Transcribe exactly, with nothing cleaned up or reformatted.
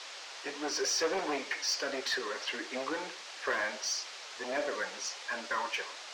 It was a seven-week study tour through England, France, the Netherlands and Belgium.